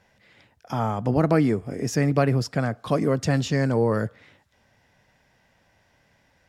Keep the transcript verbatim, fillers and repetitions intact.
Uh, but what about you? Is there anybody who's kind of caught your attention or